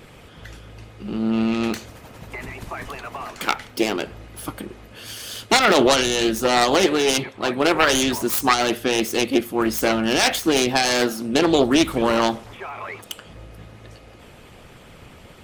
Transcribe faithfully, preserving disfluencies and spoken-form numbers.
Mm. God damn it. Fucking... I don't know what it is. Uh, lately, like, whenever I use the smiley face A K forty-seven, it actually has minimal recoil.